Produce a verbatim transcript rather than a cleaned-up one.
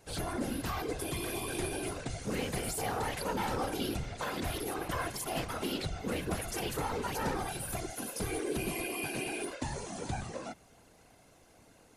Swarming melody, with this electro melody, I make your heart escape a beat, with my take from my family.